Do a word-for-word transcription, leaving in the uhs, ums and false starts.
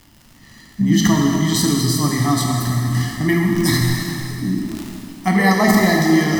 And you just called it, you just said it was a slutty housewife. I mean, I mean, I like the idea